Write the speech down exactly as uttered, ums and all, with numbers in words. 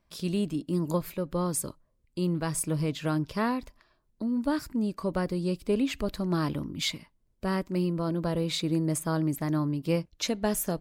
کلیدی این قفل و باز و این وصل و هجران کرد، اون وقت نیک و بد و یک دلیش با تو معلوم میشه. بعد مهین بانو برای شیرین مثال میزنه و میگه چه بسا